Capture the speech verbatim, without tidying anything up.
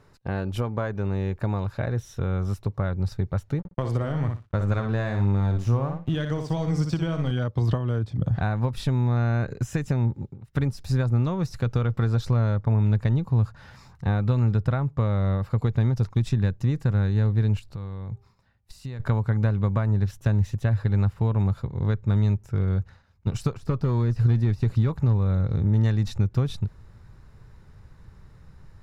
Джо Байден и Камала Харрис заступают на свои посты. Поздравим их. Поздравляем, Джо. Я голосовал не за тебя, но я поздравляю тебя. В общем, с этим, в принципе, связана новость, которая произошла, по-моему, на каникулах. Дональда Трампа в какой-то момент отключили от Твиттера. Я уверен, что все, кого когда-либо банили в социальных сетях или на форумах, в этот момент ну, что, что-то у этих людей у всех ёкнуло, меня лично точно.